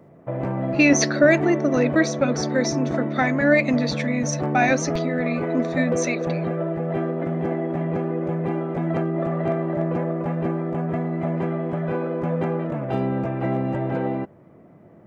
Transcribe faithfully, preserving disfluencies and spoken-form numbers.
He is currently the Labour spokesperson for Primary Industries, Biosecurity and Food Safety.